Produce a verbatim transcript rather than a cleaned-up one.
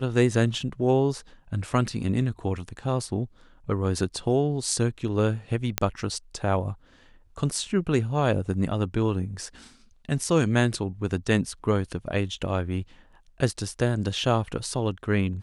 Out of these ancient walls, and fronting an inner court of the castle, arose a tall, circular, heavy buttressed tower, considerably higher than the other buildings, and so mantled with a dense growth of aged ivy as to stand a shaft of solid green,